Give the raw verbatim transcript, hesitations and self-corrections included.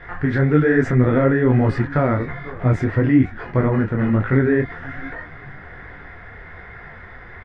پیژندل سندرغاړي او موسیقار آصف علي خپرونه ته ملمه کړی دی.